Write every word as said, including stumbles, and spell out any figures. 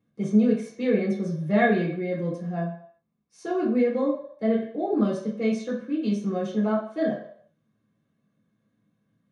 This new experience was very agreeable to her, so agreeable that it almost effaced her previous emotion about Philip.